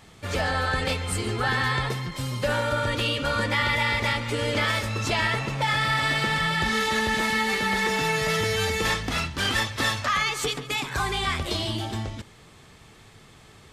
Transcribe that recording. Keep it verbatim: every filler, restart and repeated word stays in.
情熱はどうにもならなくなっちゃった愛してお願い